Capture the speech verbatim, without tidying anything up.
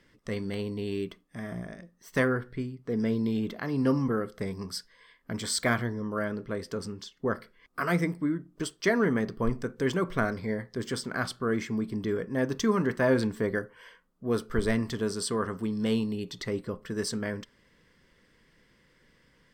they may need uh, therapy, they may need any number of things, and just scattering them around the place doesn't work. And I think we just generally made the point that there's no plan here, there's just an aspiration we can do it. Now, the two hundred thousand figure was presented as a sort of, we may need to take up to this amount.